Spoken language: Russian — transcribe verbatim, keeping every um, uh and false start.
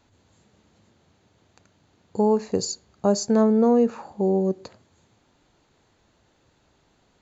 офис основной вход